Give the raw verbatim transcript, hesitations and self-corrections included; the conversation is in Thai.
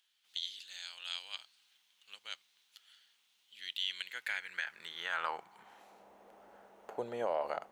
ปีแล้วแล้วอะแล้วแบบอยู่ดีมันก็กลายเป็นแบบนี้อะเราพูดไม่ออกอะ